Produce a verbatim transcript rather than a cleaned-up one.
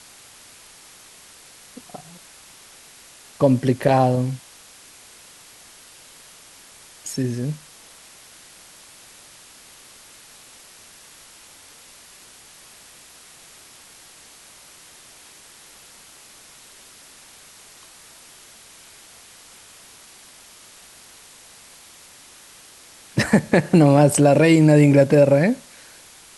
Complicado. Sí, sí. Nomás la reina de Inglaterra, ¿eh?